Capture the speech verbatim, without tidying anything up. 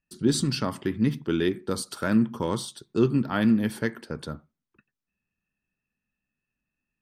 Es ist wissenschaftlich nicht belegt, dass Trennkost irgendeinen Effekt hätte.